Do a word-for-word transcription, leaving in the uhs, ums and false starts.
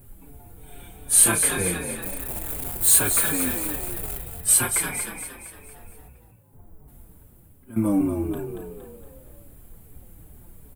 Sacré, sacré, sacré. Le monde.